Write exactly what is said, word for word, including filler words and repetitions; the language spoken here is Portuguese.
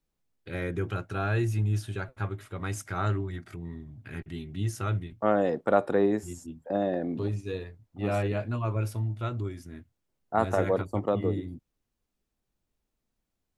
é, deu pra trás e nisso já acaba que fica mais caro ir pra um Airbnb, sabe? Ah, é, para três. E, É, pois é. E aí, assim. a- não, agora são pra dois, né? Ah, tá, Mas aí agora acaba são para dois. que